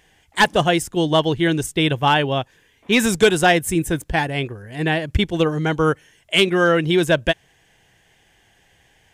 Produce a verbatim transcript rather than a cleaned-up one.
at the high school level here in the state of Iowa. He's as good as I had seen since Pat Angerer. And I, people that remember Angerer when he was at Be-